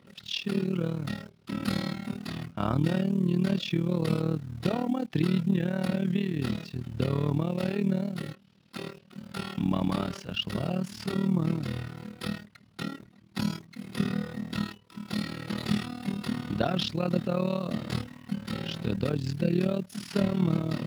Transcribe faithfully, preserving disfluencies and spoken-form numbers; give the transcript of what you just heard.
вчера. Она не ночевала дома три дня, ведь дома война. Мама сошла с ума. Дошла до того, что дочь сдает сама